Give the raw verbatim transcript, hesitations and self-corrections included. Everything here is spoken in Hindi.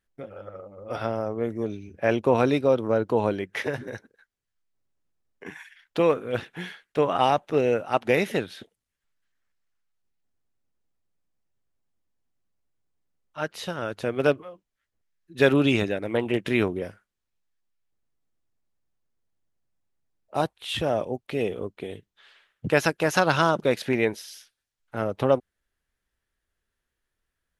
अ, हाँ बिल्कुल, एल्कोहलिक और वर्कोहलिक। तो तो आप आप गए फिर? अच्छा अच्छा, मतलब जरूरी है जाना, मैंडेटरी हो गया। अच्छा, ओके ओके। कैसा कैसा रहा आपका एक्सपीरियंस? हाँ थोड़ा।